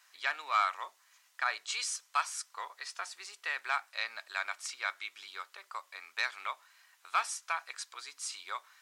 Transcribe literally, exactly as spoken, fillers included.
januaro kaj ĝis Pasko estas vizitebla en la Nacia Biblioteko en Berno vasta ekspozicio